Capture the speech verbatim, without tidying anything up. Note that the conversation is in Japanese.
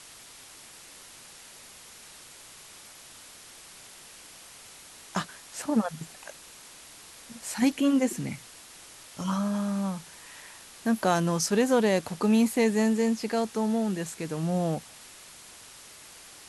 あ、そうなんですか。最近ですね。ああ、なんかあの、それぞれ国民性全然違うと思うんですけども、